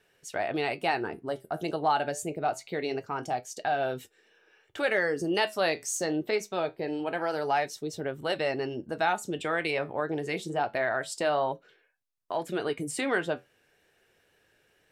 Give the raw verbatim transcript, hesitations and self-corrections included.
right? I mean, again, I like I think a lot of us think about security in the context of Twitters and Netflix and Facebook and whatever other lives we sort of live in. And the vast majority of organizations out there are still ultimately consumers of